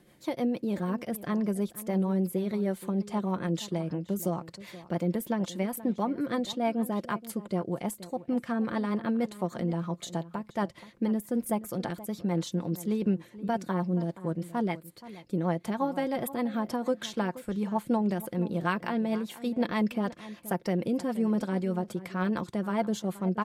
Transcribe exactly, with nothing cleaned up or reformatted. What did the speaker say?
Im Irak ist angesichts der neuen Serie von Terroranschlägen besorgt. Bei den bislang schwersten Bombenanschlägen seit Abzug der U S-Truppen kamen allein am Mittwoch in der Hauptstadt Bagdad mindestens sechsundachtzig Menschen ums Leben, über dreihundert wurden verletzt. Die neue Terrorwelle ist ein harter Rückschlag für die Hoffnung, dass im Irak allmählich Frieden einkehrt, sagte im Interview mit Radio Vatikan auch der Weihbischof von